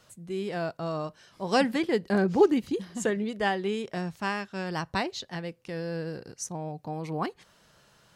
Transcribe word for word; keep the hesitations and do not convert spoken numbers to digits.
idée euh, a, a relevé le, un beau défi, celui d'aller euh, faire euh, la pêche avec euh, son conjoint.